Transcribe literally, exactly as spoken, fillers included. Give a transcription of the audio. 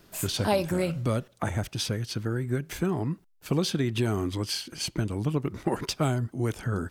the second I agree. Time. But I have to say it's a very good film. Felicity Jones, let's spend a little bit more time with her.